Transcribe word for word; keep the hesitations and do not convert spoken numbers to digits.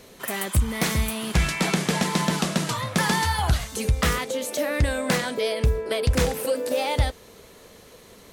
crowd tonight. Oh, do I just turn around and let it go, forget